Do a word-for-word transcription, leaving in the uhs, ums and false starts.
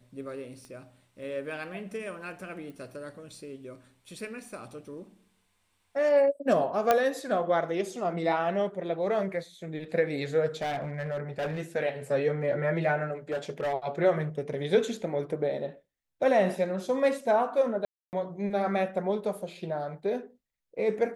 di Valencia. È veramente un'altra vita, te la consiglio. Ci sei mai stato tu? Eh, no, a Valencia no, guarda, io sono a Milano per lavoro anche se sono di Treviso e c'è un'enormità di differenza. Io, me- a me a Milano non piace proprio, mentre a Treviso ci sto molto bene. Valencia non sono mai stato, è una, una meta molto affascinante e per